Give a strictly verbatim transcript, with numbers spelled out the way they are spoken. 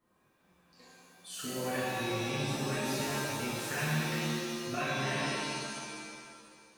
Su obra tiene influencia de Frank Barnard.